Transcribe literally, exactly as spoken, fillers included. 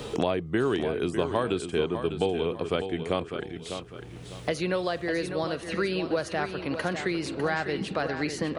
Liberia is the hardest hit of the Ebola-affected countries. As you know, Liberia is one of three West African countries ravaged by the recent